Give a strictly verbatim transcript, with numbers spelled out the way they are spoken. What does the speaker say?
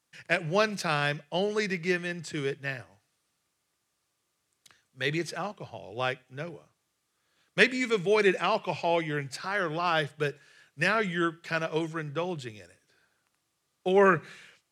at one time only to give into it now. Maybe it's alcohol, like Noah. Maybe you've avoided alcohol your entire life, but now you're kind of overindulging in it. Or